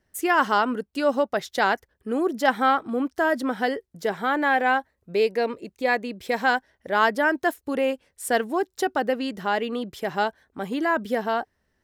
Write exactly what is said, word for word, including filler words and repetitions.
तस्याः मृत्योः पश्चात् नूर् जहाँ, मुम्ताज् महल्, जहानारा बेगम् इत्यादिभ्यः राजान्तःपुरे सर्वोच्चपदवीधारिणीभ्यः महिलाभ्यः